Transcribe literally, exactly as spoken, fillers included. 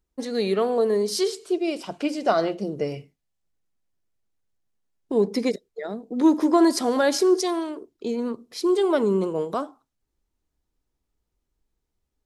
지금 이런 거는 씨씨티비에 잡히지도 않을 텐데. 그럼 어떻게 잡냐? 뭐, 그거는 정말 심증, 임- 심증만 있는 건가?